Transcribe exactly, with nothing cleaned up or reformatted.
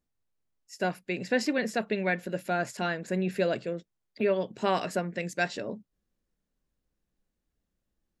stuff being, especially when it's stuff being read for the first time, because then you feel like you're you're part of something special.